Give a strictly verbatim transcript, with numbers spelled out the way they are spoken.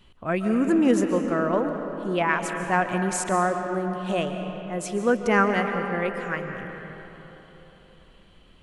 "Are you the musical girl?" he asked without any startling hey, as he looked down at her very kindly.